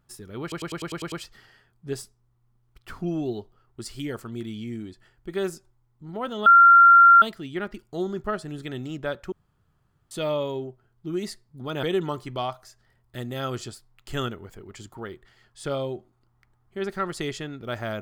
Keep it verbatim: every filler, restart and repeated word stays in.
I wish, wish, wish, wish, wish, wish this tool was here for me to use, because more than likely, you're not the only person who's going to need that tool. So Luis went out, created Monkeybox, and now is just killing it with it, which is great. So here's a conversation that I had